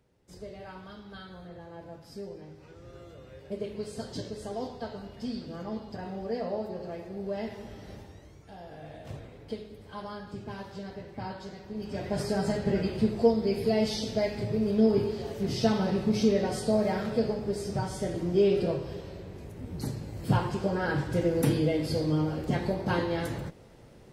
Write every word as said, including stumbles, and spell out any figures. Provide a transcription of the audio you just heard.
svelerà man mano nella narrazione, ed è questa, c'è questa lotta continua, no? Tra amore e odio, tra i due, eh, che avanti pagina per pagina, e quindi ti appassiona sempre di più con dei flashback, quindi noi riusciamo a ricucire la storia anche con questi passi all'indietro, fatti con arte, devo dire, insomma, ti accompagna